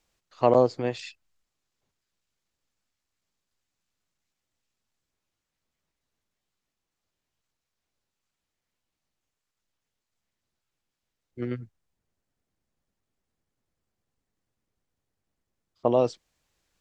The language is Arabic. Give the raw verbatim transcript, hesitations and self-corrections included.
خلاص ماشي. مم. خلاص.